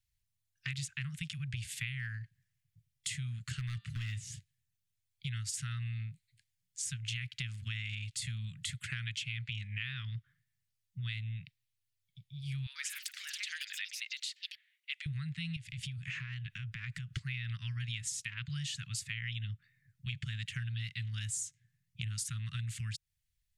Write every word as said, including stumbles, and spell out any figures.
I just, I don't think it would be fair to come up with, you know, some subjective way to, to crown a champion now when you always have to play the tournament. I mean, it, it'd be one thing if, if you had a backup plan already established that was fair, you know, we play the tournament unless, you know, some unforeseen